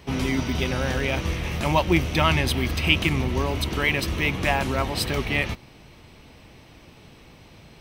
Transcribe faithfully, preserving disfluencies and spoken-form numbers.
new beginner area. And what we've done is we've taken the world's greatest big bad Revelstoke kit